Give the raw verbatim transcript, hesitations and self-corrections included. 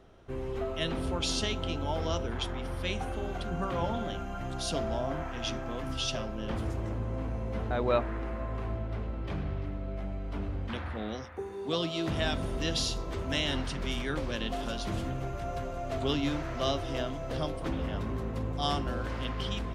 and forsaking all others, be faithful to her only, so long as you both shall live. I will. Nicole, will you have this man to be your wedded husband? Will you love him, comfort him, honor, and keep